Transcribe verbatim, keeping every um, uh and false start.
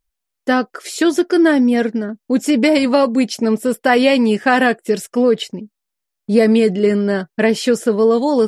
Так все закономерно. У тебя и в обычном состоянии характер склочный. Я медленно расчесывала волосы,